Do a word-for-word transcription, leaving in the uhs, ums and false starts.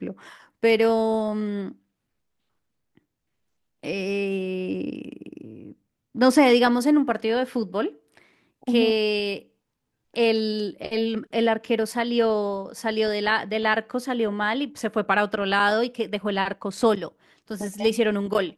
ejemplo. Pero, mm, eh, no sé, digamos en un partido de fútbol, Ujú. que el, el- el arquero salió, salió de la, del arco, salió mal y se fue para otro lado y que dejó el arco solo. Entonces le hicieron un gol.